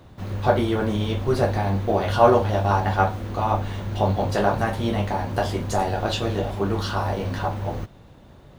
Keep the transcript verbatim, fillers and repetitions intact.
พอดีวันนี้ผู้จัดการป่วยเข้าโรงพยาบาลนะครับก็ผมผมจะรับหน้าที่ในการตัดสินใจแล้วก็ช่วยเหลือคุณลูกค้าเองครับผม